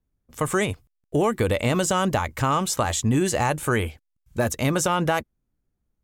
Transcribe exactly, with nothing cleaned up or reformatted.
for free. Or go to amazon.com slash news ad free. That's amazon dot com